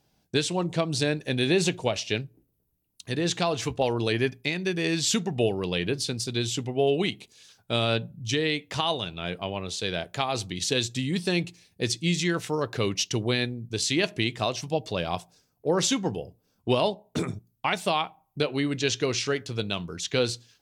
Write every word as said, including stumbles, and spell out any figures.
This one comes in, and it is a question. It is college football related, and it is Super Bowl related since it is Super Bowl week. Uh, Jay Collin, I, I want to say that, Cosby says, do you think it's easier for a coach to win the C F P, College Football Playoff, or a Super Bowl? Well, I thought that we would just go straight to the numbers because